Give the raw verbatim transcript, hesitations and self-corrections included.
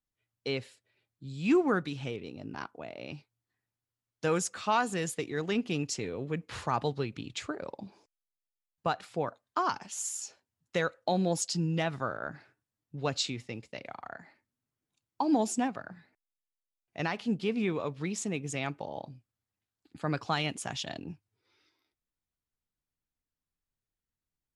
if you were behaving in that way, those causes that you're linking to would probably be true. But for us, they're almost never what you think they are. Almost never. And I can give you a recent example from a client session.